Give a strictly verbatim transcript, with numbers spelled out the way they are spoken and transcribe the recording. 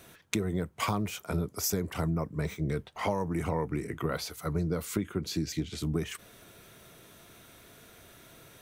giving it punch and at the same time not making it horribly, horribly aggressive. I mean, there are frequencies you just wish